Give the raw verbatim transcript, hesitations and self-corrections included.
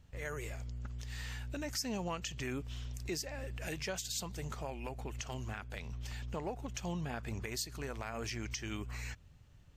area. The next thing I want to do is adjust something called local tone mapping. Now, local tone mapping basically allows you to